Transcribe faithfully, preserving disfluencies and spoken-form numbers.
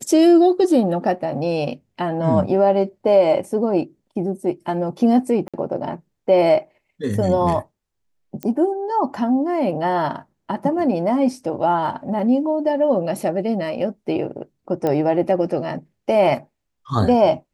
中国人の方に、あの、うん。言われて、すごい傷つい、あの、気がついたことがあって、ええ、ええ、その、自分の考えが頭にない人は何語だろうが喋れないよっていうことを言われたことがあって、はい。で、